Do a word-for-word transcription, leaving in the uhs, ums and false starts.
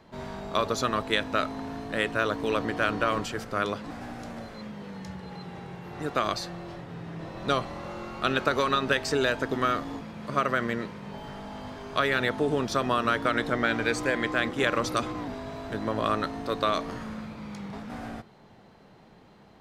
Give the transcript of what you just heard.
Auto sanoikin, että ei täällä kuule mitään downshiftailla. Ja taas. No, annettakoon anteeksi silleen, että kun mä harvemmin ajan ja puhun samaan aikaan, nythän mä en edes tee mitään kierrosta. Nyt mä vaan tota...